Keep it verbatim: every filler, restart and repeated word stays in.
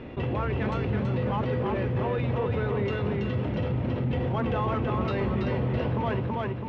No evil, really. One dollar, come on, come on, come on.